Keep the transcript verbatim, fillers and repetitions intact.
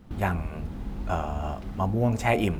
อย่างมะม่วงแช่อิ่ม